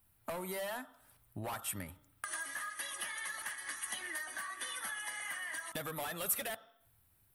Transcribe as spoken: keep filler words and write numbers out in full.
Oh yeah? Watch me. Never mind, let's get out.